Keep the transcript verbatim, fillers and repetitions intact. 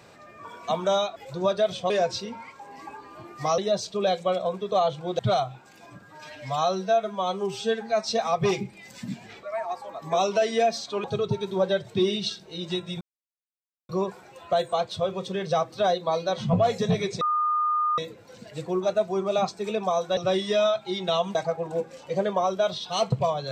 আমরা দু হাজার ছয়ে আছি, মালদা স্টল একবার অন্তত আসবো। মালদার মানুষের কাছে আবেগ, মালদাইয়া স্টল থেকে দু হাজার তেইশ এই যে দীর্ঘ প্রায় পাঁচ ছয় বছরের যাত্রায় মালদার সবাই জেনে গেছে যে কলকাতা বইমেলা আসতে গেলে মালদাইয়া এই নাম দেখা করব। এখানে মালদার স্বাদ পাওয়া যায়।